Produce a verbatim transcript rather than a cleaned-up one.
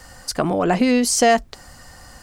ska måla huset.